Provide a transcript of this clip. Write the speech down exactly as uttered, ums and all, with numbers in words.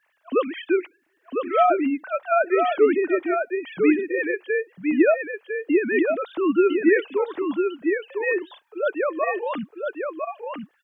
Çalıştır. Tabii kardeş şöyle kardeş şöyle denese bir denese yemek nasıldır diye sorulur diye sorulur. Radiyallahu anh radiyallahu anh.